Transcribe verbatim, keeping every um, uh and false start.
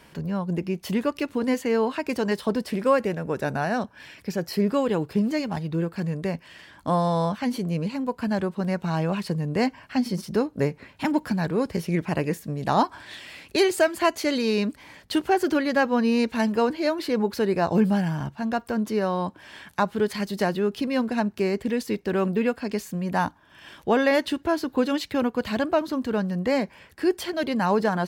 근데 그 즐겁게 보내세요 하기 전에 저도 즐거워야 되는 거잖아요. 그래서 즐거우려고 굉장히 많이 노력하는데 어, 한신님이 행복한 하루 보내봐요 하셨는데 한신 씨도 네 행복한 하루 되시길 바라겠습니다. 일삼사칠 님 주파수 돌리다 보니 반가운 혜영 씨의 목소리가 얼마나 반갑던지요. 앞으로 자주자주 김희영과 함께 들을 수 있도록 노력하겠습니다. 원래 주파수 고정시켜놓고 다른 방송 들었는데 그 채널이 나오지 않아서